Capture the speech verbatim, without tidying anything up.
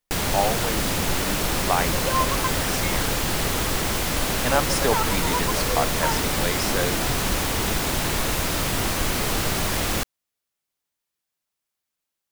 always light and sincere. And I'm still pretty new to this podcast anyway, so